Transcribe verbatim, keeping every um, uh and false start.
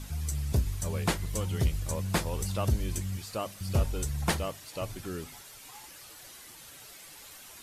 Oh wait, the phone's ringing. Hold, hold it. Stop the music. You stop, stop the, stop, stop the groove.